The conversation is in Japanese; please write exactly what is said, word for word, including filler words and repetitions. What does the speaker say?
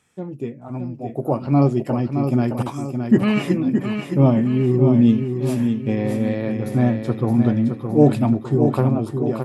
見て、あの、もうここは必ず行かないといけないと、いけないというふうに、えーですね、ちょっと本当に大きな目標を必ずクリア